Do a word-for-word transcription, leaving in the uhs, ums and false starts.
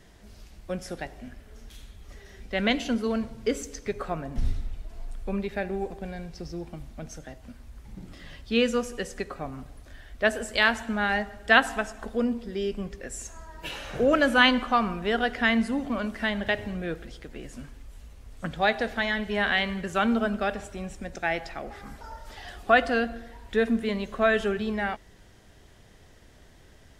und zu retten. Der Menschensohn ist gekommen, um die Verlorenen zu suchen und zu retten. Jesus ist gekommen. Das ist erstmal das, was grundlegend ist. Ohne sein Kommen wäre kein Suchen und kein Retten möglich gewesen. Und heute feiern wir einen besonderen Gottesdienst mit drei Taufen. Heute dürfen wir Nicole Jolina